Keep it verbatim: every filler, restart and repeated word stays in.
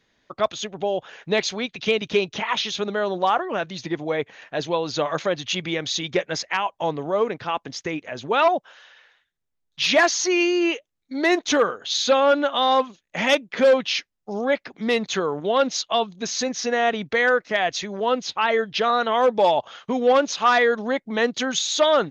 Cup of Super Bowl next week. The Candy Cane Cashes from the Maryland Lottery. We'll have these to give away, as well as uh, our friends at G B M C getting us out on the road in Coppin State as well. Jesse Minter, son of head coach Rick Minter, once of the Cincinnati Bearcats, who once hired John Harbaugh, who once hired Rick Minter's son.